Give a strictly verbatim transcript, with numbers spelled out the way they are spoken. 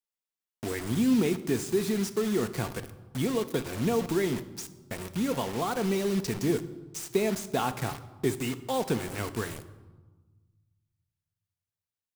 When you make decisions for your company, you look for the no-brainers. And if you have a lot of mailing to do, Stamps dot com is the ultimate no-brainer.